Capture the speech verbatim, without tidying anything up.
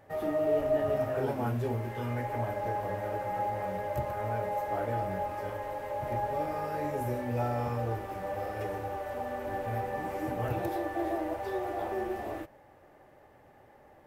മഞ്ജു ഓടിക്കുന്നൊക്കെ മാറ്റി പാടി വന്നിട്ട്